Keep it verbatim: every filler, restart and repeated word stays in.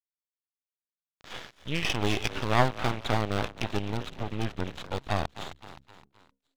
Usually a chorale cantata is in multiple movements or parts.